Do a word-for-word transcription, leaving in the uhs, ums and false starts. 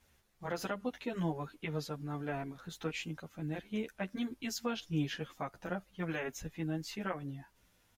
В разработке новых и возобновляемых источников энергии одним из важнейших факторов является финансирование.